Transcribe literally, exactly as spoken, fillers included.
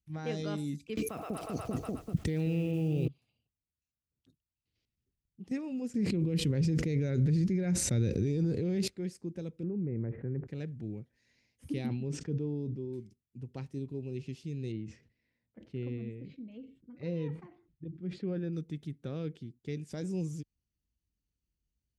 Mas eu gosto que tem um... Tem uma música que eu gosto bastante, que é bastante engraçada. Eu, eu acho que eu escuto ela pelo meme, mas não é porque ela é boa. Que é a música do, do, do Partido Comunista Chinês. Partido que Comunista Chinês? Não é, depois tu olha no TikTok, que eles fazem uns